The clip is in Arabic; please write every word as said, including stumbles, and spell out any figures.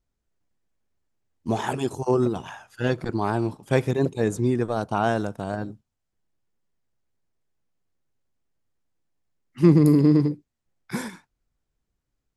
محامي خلع، فاكر محامي خ- فاكر انت يا زميلي بقى، تعالى تعالى.